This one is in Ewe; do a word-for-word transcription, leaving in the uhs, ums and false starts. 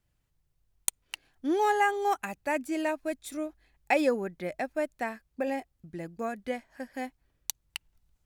Ŋɔ la ŋɔ atadi la ƒe tsro eye wòɖe eƒe ta kple blegbɔ ɖe xexe.